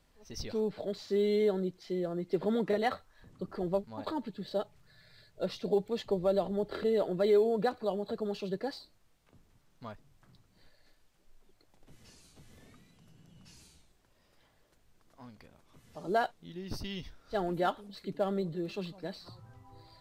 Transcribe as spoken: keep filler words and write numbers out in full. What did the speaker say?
C'est sûr. Français, on était, on était vraiment galère. Donc on va ouais. montrer un peu tout ça. Euh, je te propose qu'on va leur montrer, on va y aller au hangar pour leur montrer comment on change de classe. Ouais. Hangar. Alors là, il est ici. C'est un hangar, ce qui permet de changer de classe.